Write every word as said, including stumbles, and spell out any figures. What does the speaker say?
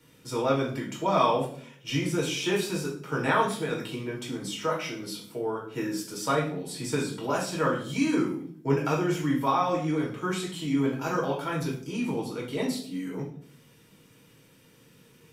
eleven through twelve, Jesus shifts his pronouncement of the kingdom to instructions for his disciples. He says, "Blessed are you when others revile you and persecute you and utter all kinds of evils against you